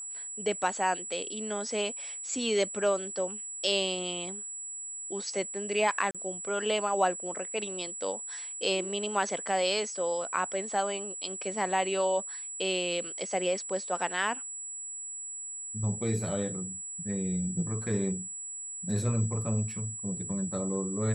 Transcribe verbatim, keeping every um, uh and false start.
de pasante y no sé si de pronto eh, usted tendría algún problema o algún requerimiento eh, mínimo acerca de esto. ¿Ha pensado en, en qué salario eh, estaría dispuesto a ganar? No, pues, a ver, eh, yo creo que eso no importa mucho, como te comentaba, lo, lo